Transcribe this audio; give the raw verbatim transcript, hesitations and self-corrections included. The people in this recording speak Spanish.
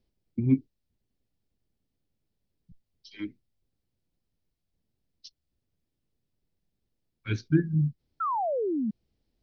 Ujú. Sí, pues sí.